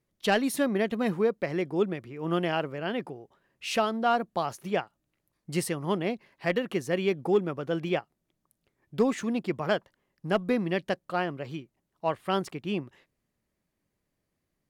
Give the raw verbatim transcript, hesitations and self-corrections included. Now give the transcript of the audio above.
चालीसवें minute में हुए पहले गोल में भी उन्होंने आर वेराने को शानदार पास दिया, जिसे उन्होंने हेडर के जरिए गोल में बदल दिया। दो शून्य की बढ़त नब्बे मिनट तक कायम रही और फ्रांस की टीम